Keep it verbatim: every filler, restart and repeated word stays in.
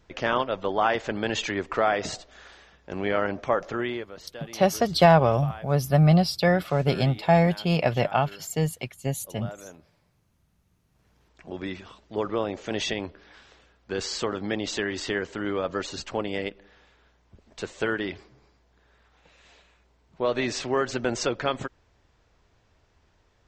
Tessa Jowell was the minister for the entirety of the office's existence. We'll be, Lord willing, finishing this sort of mini-series here through uh, verses twenty-eight to thirty. Well, these words have been so comforting.